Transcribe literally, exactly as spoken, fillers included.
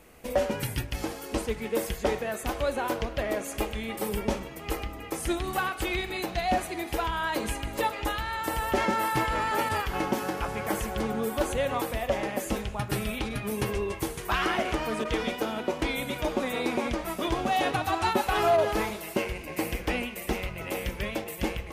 Sei que desse jeito essa coisa acontece comigo. Sua timidez que me faz te amar. A ficar seguro você não oferece um abrigo. Vai, pois o teu encanto que me convém.